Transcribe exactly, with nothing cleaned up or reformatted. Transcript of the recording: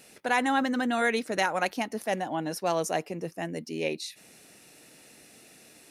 But I know I'm in the minority for that one. I can't defend that one as well as I can defend the D H.